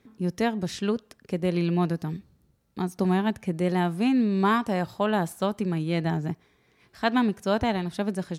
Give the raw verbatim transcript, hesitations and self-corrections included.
יותר בשלות כדי ללמוד אותם. מה זאת אומרת? כדי להבין מה אתה יכול לעשות עם הידע הזה. אחד מהמקצועות האלה, אני חושבת, זה